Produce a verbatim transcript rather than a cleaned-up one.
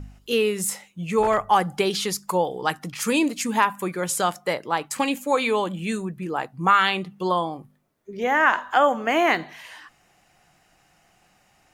is your audacious goal? Like the dream that you have for yourself that like twenty-four-year-old you would be like mind blown. Yeah. Oh, man.